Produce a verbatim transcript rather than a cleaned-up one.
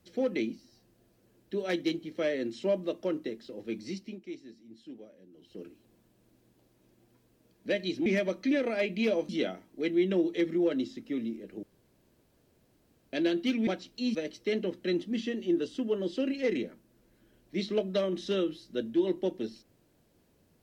four days to identify and swab the context of existing cases in Suva and Osori. That is, we have a clearer idea of here when we know everyone is securely at home. And until we much ease the extent of transmission in the Suva and Osori area, this lockdown serves the dual purpose